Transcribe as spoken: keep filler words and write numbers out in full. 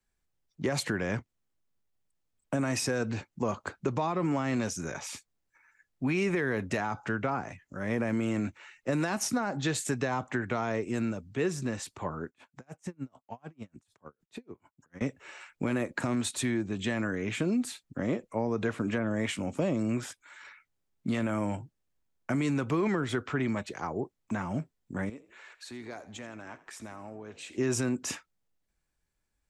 yesterday. And I said, look, the bottom line is this. We either adapt or die, right? I mean, and that's not just adapt or die in the business part. That's in the audience part too, right? When it comes to the generations, right? All the different generational things, you know, I mean, the boomers are pretty much out now, right? So you got Gen X now, which isn't,